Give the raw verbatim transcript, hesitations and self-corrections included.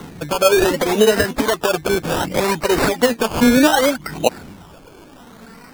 de primera lectura por en presupuestos finales.